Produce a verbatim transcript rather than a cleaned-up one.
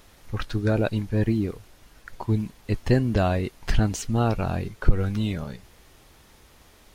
Portugala Imperio, kun etendaj transmaraj kolonioj.